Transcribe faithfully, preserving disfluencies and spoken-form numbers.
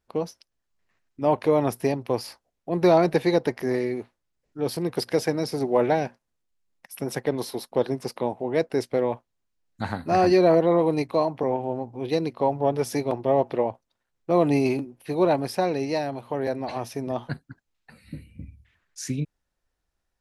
Cos- No, qué buenos tiempos. Últimamente, fíjate que los únicos que hacen eso es Walla, que están sacando sus cuernitos con juguetes, pero Ajá, no, ajá. yo la verdad luego ni compro, o o ya ni compro, antes sí compraba, pero luego ni figura me sale y ya mejor ya no, así no. Sí,